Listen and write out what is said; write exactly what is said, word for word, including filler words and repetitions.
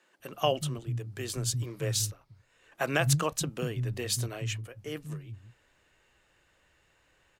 and ultimately the business investor. And that's got to be the destination for every